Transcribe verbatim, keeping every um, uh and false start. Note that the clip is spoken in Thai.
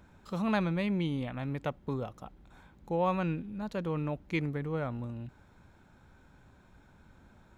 คือข้างในมันไม่มีอ่ะมันมีแต่เปลือกอ่ะกูว่ามันน่าจะโดนนกกินไปด้วยอ่ะมึง